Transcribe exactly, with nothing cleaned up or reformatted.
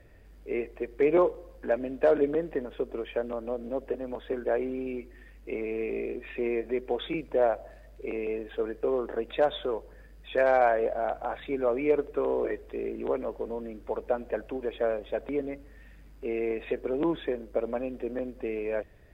Este, pero lamentablemente nosotros ya no, no, no tenemos el de ahí, eh, se deposita eh, sobre todo el rechazo ya a, a cielo abierto, este, y bueno, con una importante altura ya, ya tiene, eh, se producen permanentemente